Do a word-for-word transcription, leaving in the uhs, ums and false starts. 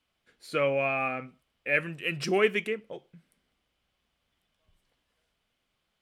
So, um, enjoy the game. Oh.